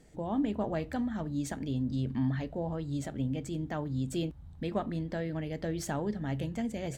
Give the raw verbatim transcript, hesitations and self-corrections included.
如果美國為今後二十年而唔係過去二十年嘅戰鬥而戰，美國面對我哋嘅對手同埋競爭者嘅時